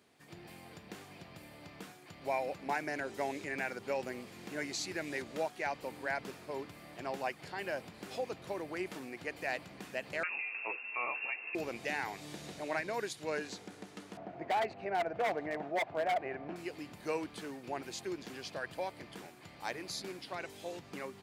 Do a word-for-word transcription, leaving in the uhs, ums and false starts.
While my men are going in and out of the building, you know, you see them, they walk out, they'll grab the coat, and they'll like kind of pull the coat away from them to get that, that air, pull them down. And what I noticed was the guys came out of the building and they would walk right out and they'd immediately go to one of the students and just start talking to him. I didn't see him try to pull, you know,